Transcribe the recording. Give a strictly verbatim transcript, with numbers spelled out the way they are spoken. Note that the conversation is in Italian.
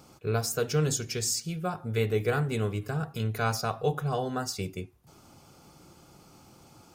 La stagione successiva vede grandi novità in casa Oklahoma City.